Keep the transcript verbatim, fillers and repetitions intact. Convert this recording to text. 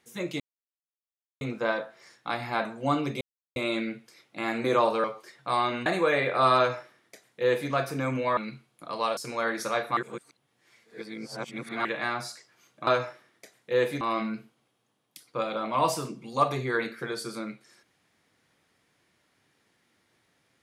thinking that I had won the game and made all the... Um, anyway, uh, if you'd like to know more, um, a lot of similarities that I find, if you want to ask, uh, if you, um, but um, I'd also love to hear any criticism